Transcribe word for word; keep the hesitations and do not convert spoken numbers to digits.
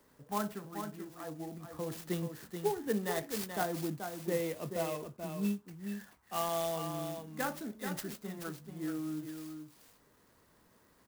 a bunch of reviews I will be posting for the next, I would say, about a week. Um, got some interesting reviews.